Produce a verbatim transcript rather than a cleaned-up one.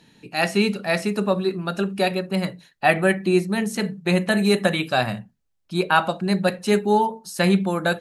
ऐसे ही तो ऐसे ही तो पब्लिक मतलब क्या कहते हैं, एडवर्टीजमेंट से बेहतर ये तरीका है कि आप अपने बच्चे को सही प्रोडक्ट